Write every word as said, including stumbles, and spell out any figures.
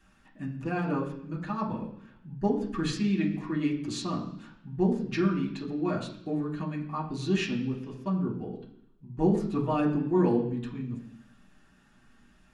and that of Makabo. Both precede and create the sun. Both journey to the west, overcoming opposition with the thunderbolt. Both divide the world between the